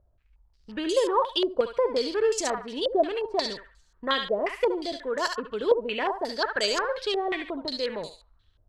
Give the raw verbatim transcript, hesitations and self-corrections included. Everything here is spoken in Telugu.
బిల్లులో ఈ కొత్త డెలివరీ ఛార్జీని గమనించాను. నా గ్యాస్ సిలిండర్ కూడా ఇప్పుడు విలాసంగా ప్రయాణం చేయాలనుకుంటుందేమో.